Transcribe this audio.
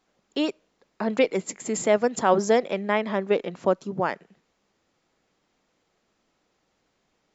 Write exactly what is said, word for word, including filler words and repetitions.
eight hundred and sixty seven thousand and nine hundred and forty one